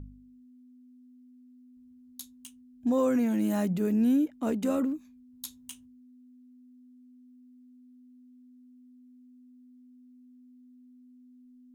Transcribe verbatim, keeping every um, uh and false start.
Mo rìnrìn àjò ní Ọjọ́rú.